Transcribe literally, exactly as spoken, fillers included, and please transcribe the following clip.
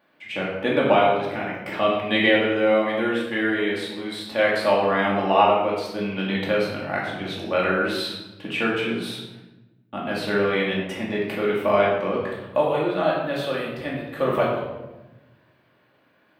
Didn't the Bible just kinda come together, though? I mean, there's various loose texts all around. A lot of what's in the New Testament are actually just letters to churches, not necessarily an intended codified book. Oh, it was not necessarily intended codified book.